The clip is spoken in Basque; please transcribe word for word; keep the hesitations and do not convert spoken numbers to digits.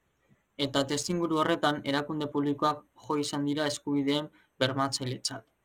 Eta testuinguru horretan, erakunde publikoak jo izan dira eskubideen bermatzailetzat.